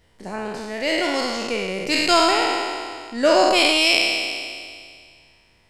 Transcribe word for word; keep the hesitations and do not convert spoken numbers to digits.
नरेंद्र मोदी जी के नेतृत्व में लोगों के